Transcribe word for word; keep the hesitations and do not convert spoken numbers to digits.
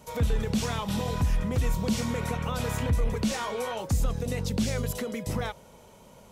Feeling the proud moment is when you make an honest living without wrong. Something that your parents can be proud.